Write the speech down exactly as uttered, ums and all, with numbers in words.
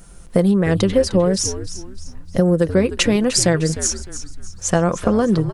Then he mounted his horse, and with a great train of servants set out for London.